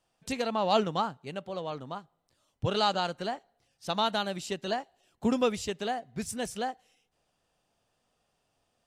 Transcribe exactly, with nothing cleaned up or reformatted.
வெற்றிகரமாக வாழணுமா? என்ன போல வாழணுமா? பொருளாதாரத்தில், சமாதான விஷயத்தில், குடும்ப விஷயத்தில், பிஸ்னஸில்